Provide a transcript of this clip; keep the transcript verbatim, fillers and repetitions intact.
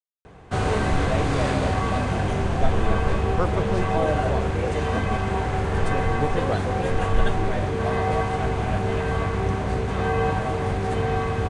Perfectly all with a run.